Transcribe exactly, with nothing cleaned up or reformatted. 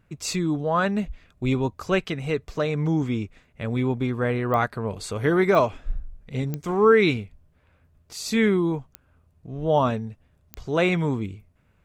two, one, we will click and hit play movie, and we will be ready to rock and roll. So here we go. In three, two, one, play movie.